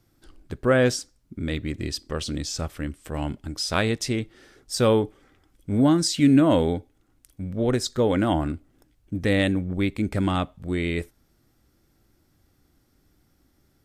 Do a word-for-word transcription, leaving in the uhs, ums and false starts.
depressed. Maybe this person is suffering from anxiety. So once you know what is going on, then we can come up with